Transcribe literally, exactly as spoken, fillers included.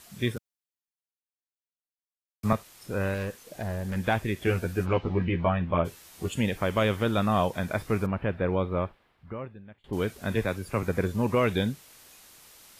these are not uh, uh, mandatory terms that developer will be bound by. Which means if I buy a villa now and as per the maquette there was a garden next to it, and later I discovered that there is no garden,